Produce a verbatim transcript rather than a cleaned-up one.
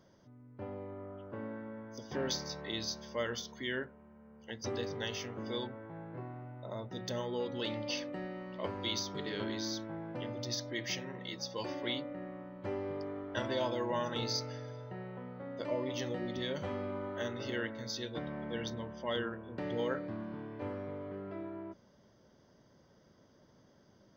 The first is Fire Square. It's a detonation film. Uh, the download link of this video is in the description. It's for free. And the other one is the original video, and here you can see that there is no fire in the door.